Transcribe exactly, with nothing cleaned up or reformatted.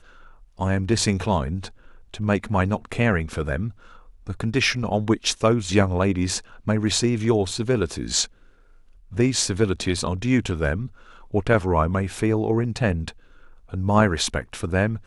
I am disinclined to make my not caring for them the condition on which those young ladies may receive your civilities. These civilities are due to them, whatever I may feel or intend, and my respect for them